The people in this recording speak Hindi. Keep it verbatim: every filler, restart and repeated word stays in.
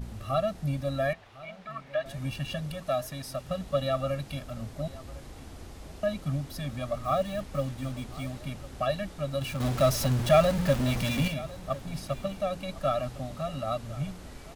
भारत नीदरलैंड इंडो डच विशेषज्ञता से सफल पर्यावरण के अनुकूल व्यावसायिक रूप से व्यवहार्य प्रौद्योगिकियों के पायलट प्रदर्शनों का संचालन करने के लिए अपनी सफलता के कारकों का लाभ भी